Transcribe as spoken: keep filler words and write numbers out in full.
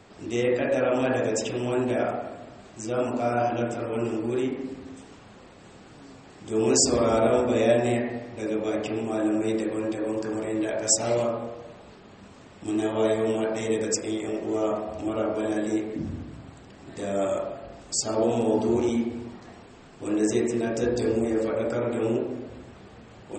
da ya kaddara ma daga cikin wanda za mu kara halartar wannan guri domin sauraron bayanai daga bakin malamai daban-daban kamar yadda aka saba. Muna wayo ma ɗaya daga cikin yan uwa mara balale da sabon maudu'i wanda zai tunatar da mu ya faɗakar da mu